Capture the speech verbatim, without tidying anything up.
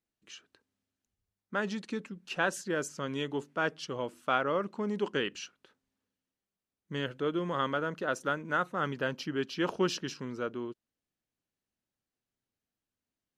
شد. مجید که تو کسری از ثانیه گفت بچه ها فرار کنید و غیب شد. مهرداد و محمد هم که اصلا نفهمیدن چی به چیه خشکشون زد و